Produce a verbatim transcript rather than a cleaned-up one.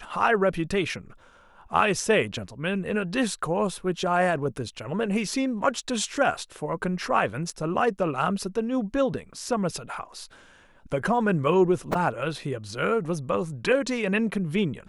high reputation. I say, gentlemen, in a discourse which I had with this gentleman, he seemed much distressed for a contrivance to light the lamps at the new building, Somerset House. The common mode with ladders, he observed, was both dirty and inconvenient,